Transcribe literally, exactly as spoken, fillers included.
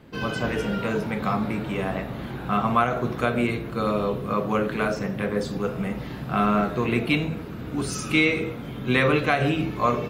बहुत सारे सेंटर्स में काम भी किया है। आ, हमारा खुद का भी एक वर्ल्ड क्लास सेंटर है सूरत में, आ, तो लेकिन उसके लेवल का ही और